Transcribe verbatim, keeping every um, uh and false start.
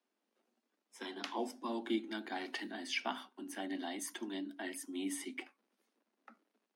Seine Aufbaugegner galten als schwach und seine Leistungen als mäßig.